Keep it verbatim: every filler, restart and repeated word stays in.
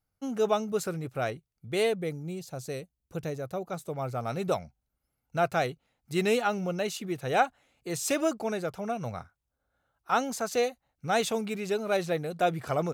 आं गोबां बोसोरनिफ्राय बे बेंकनि सासे फोथायजाथाव कास्टमार जानानै दं, नाथाय दिनै आं मोन्नाय सिबिथाया एसेबो गनायजाथावना नङा। आं सासे नायसंगिरिजों रायज्लायनो दाबि खालामो!